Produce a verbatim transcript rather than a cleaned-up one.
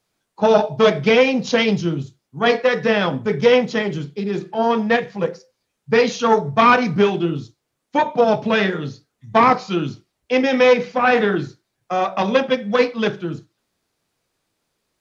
called The Game Changers. Write that down. The Game Changers. It is on Netflix. They show bodybuilders, football players, boxers, M M A fighters, uh, Olympic weightlifters